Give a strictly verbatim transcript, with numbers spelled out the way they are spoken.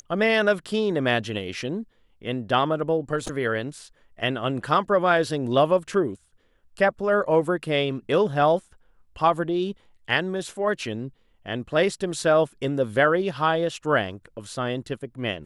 A man of keen imagination, indomitable perseverance, and uncompromising love of truth, Kepler overcame ill health, poverty, and misfortune, and placed himself in the very highest rank of scientific men.